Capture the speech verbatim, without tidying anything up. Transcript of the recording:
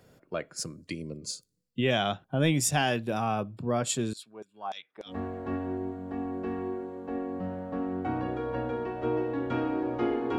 like some demons. Yeah, I think he's had uh, brushes with like. Um,